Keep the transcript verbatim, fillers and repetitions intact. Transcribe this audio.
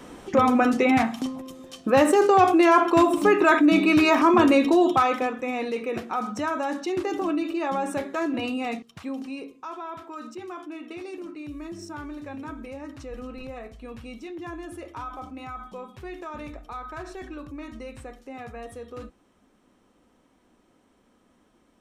Strong बनते हैं। वैसे तो अपने आप को फिट रखने के लिए हम अनेकों उपाय करते हैं, लेकिन अब ज़्यादा चिंतित होने की आवश्यकता नहीं है, क्योंकि अब आपको जिम अपने डेली रूटीन में शामिल करना बेहद ज़रूरी है। क्योंकि जिम जाने से आप अपने आप को फिट और एक आकर्षक लुक में देख सकते हैं। वैसे तो